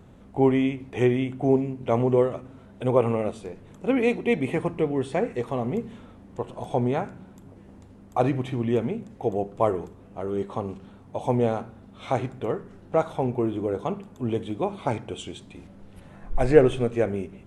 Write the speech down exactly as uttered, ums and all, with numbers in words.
কৰি ঢেৰী কোন দামোদৰ এনেকুৱা ধৰণৰ আছে তথাপি এই গোটেই বিশেষত্ববোৰ চাই এখন আমি অসমীয়া আদিপুথি বুলি আমি ক'ব পাৰোঁ আৰু এইখন অসমীয়া সাহিত্যৰ প্ৰাক শংকৰী যুগৰ এখন উল্লেখযোগ্য সাহিত্য সৃষ্টি আজিৰ আলোচনাতে আমি